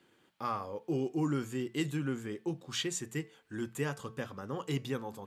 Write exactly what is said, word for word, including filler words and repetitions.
Ah, au, au lever et du lever au coucher, c'était le théâtre permanent et bien entendu